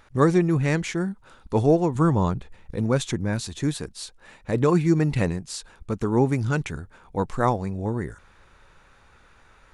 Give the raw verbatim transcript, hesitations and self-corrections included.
Northern New Hampshire, the whole of Vermont, and western Massachusetts had no human tenants but the roving hunter or prowling warrior.